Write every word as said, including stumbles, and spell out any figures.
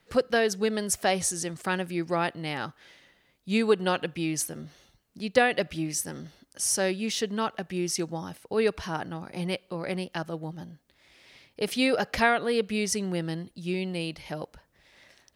put those women's faces in front of you right now, you would not abuse them. You don't abuse them. So you should not abuse your wife or your partner or any, or any other woman. If you are currently abusing women, you need help.